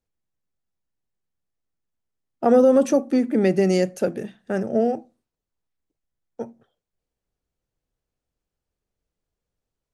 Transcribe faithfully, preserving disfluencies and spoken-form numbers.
Ama Roma çok büyük bir medeniyet tabii. Yani o, o-